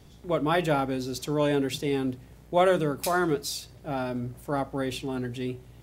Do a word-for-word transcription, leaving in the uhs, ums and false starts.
what my job is, is to really understand what are the requirements um, for operational energy,